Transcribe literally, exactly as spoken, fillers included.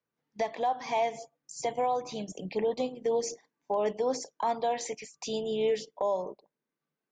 The club has several teams including those for those under sixteen years old.